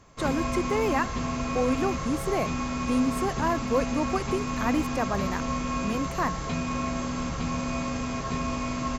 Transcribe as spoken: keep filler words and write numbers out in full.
ᱪᱚᱞᱚᱛ ᱪᱤᱛᱟᱹᱨ ᱨᱮᱭᱟᱜ ᱯᱳᱭᱞᱳ ᱦᱤᱸᱥ ᱨᱮ ᱦᱤᱝᱥᱟᱹ ᱟᱨ ᱜᱚᱡ ᱜᱚᱯᱚᱡ ᱛᱤᱧ ᱟᱹᱲᱤᱥ ᱪᱟᱵᱟ ᱞᱮᱱᱟ, ᱢᱮᱱᱠᱷᱟᱱ